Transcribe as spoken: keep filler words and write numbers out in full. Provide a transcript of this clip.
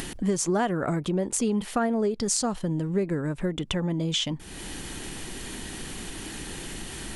This latter argument seemed finally to soften the rigor of her determination.